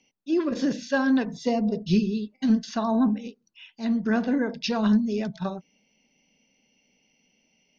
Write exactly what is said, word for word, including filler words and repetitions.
He was a son of Zebedee and Salome, and brother of John the Apostle.